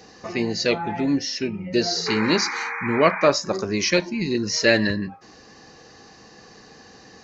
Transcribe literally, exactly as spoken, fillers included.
Times akked umsuddes-ines n waṭas n leqdicat idelsanen.